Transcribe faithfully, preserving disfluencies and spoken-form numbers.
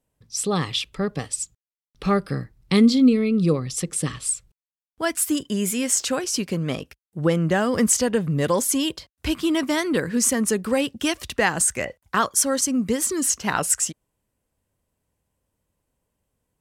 slash purpose. Parker, engineering your success. What's the easiest choice you can make? Window instead of middle seat? Picking a vendor who sends a great gift basket? Outsourcing business tasks?